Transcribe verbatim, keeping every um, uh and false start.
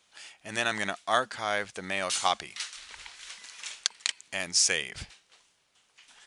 and then I'm going to archive the mail copy and save.